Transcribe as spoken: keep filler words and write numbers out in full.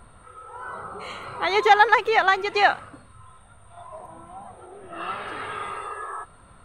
Ayo jalan lagi yuk, lanjut yuk.